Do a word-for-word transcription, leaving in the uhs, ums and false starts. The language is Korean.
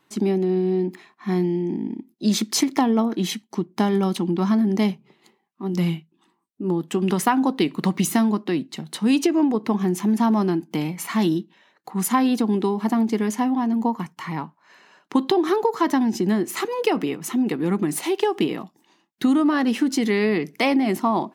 지면은 한 이십칠 달러, 이십구 달러 정도 하는데 어, 네. 뭐 좀 더 싼 것도 있고 더 비싼 것도 있죠. 저희 집은 보통 한 삼, 사만 원대 사이, 그 사이 정도 화장지를 사용하는 것 같아요. 보통 한국 화장지는 삼 겹이에요. 삼 겹. 여러분 세 겹이에요. 두루마리 휴지를 떼내서